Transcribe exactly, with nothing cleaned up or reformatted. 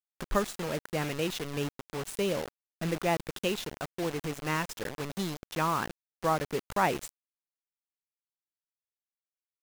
The personal examination made before sale, and the gratification afforded his master when he, John, brought a good price,